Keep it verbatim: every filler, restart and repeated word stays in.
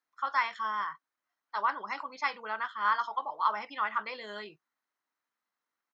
เข้าใจค่ะแต่ว่าหนูให้คุณวิชัยดูแล้วนะคะแล้วเขาก็บอกว่าเอาไว้ให้พี่น้อยทำได้เลย